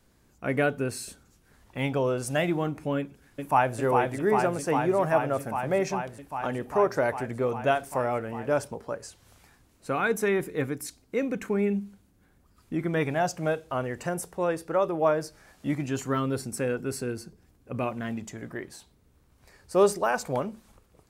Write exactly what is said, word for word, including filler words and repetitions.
I got this angle is ninety-one point five zero eight degrees. I'm going to say you don't have enough information on your protractor to go that far out on your decimal place. So I'd say if, if it's in between, you can make an estimate on your tenths place, but otherwise you can just round this and say that this is about ninety-two degrees. So this last one